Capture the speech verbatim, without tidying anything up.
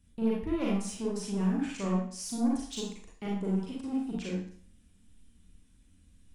In appearance, he was young, short, smooth-cheeked, and delicately featured.